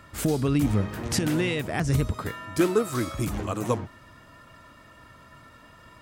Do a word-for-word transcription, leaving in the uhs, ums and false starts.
for a believer to live as a hypocrite. Delivering people out of the